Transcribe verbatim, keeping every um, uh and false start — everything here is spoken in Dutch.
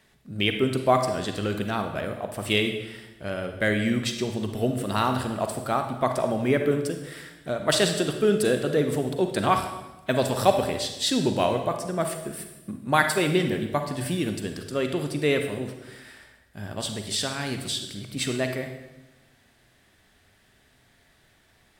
meer punten pakt. En daar zitten leuke namen bij hoor. Ab Favier, uh, Barry Hughes, John van der Brom van Hanegem, een advocaat. Die pakten allemaal meer punten. Uh, maar zesentwintig punten, dat deed bijvoorbeeld ook Ten Hag. En wat wel grappig is, Silberbauer pakte er maar, maar twee minder. Die pakte er vierentwintig. Terwijl je toch het idee hebt van, het uh, was een beetje saai, het, was, het liep niet zo lekker.